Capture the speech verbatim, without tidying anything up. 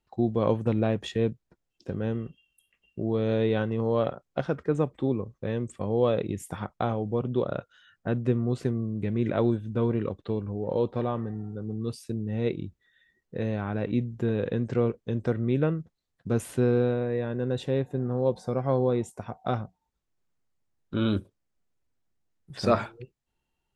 كوبا افضل لاعب شاب. تمام. ويعني هو اخد كذا بطولة، فاهم؟ فهو يستحقها. وبرضه قدم موسم جميل قوي في دوري الابطال. هو اه طلع من من نص النهائي آه، على ايد آه، انتر انتر ميلان. بس آه، يعني انا شايف ان هو بصراحة هو يستحقها. امم. صح. فاهمني؟